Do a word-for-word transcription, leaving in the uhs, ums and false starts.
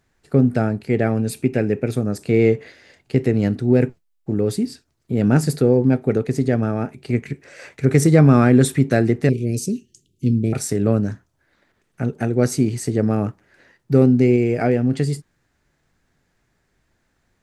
Contaban que era un hospital de personas que, que tenían tuberculosis y demás. Esto me acuerdo que se llamaba, que, cre- creo que se llamaba el Hospital de Terrassa en Barcelona, al- algo así se llamaba, donde había muchas historias.